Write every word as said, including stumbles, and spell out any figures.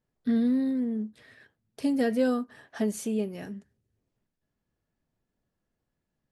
嗯，听起来就很吸引人。